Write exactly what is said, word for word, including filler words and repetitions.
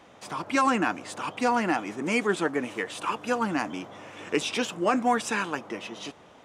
Stop yelling at me. Stop yelling at me. The neighbors are going to hear. Stop yelling at me. It's just one more satellite dish. It's just